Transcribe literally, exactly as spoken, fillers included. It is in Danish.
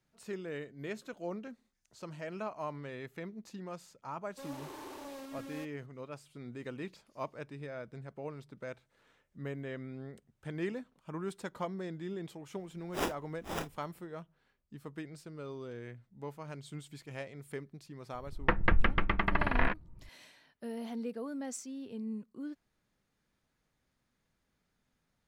til øh, næste runde, som handler om øh, femten timers arbejdsuge. Og det er noget, der sådan ligger lidt op af det her, den her borgerlønsdebat. Men øhm, Pernille, har du lyst til at komme med en lille introduktion til nogle af de argumenter, han fremfører i forbindelse med, øh, hvorfor han synes, vi skal have en femten timers arbejdsuge? Ja, det er han. Øh, han lægger ud med at sige, en ud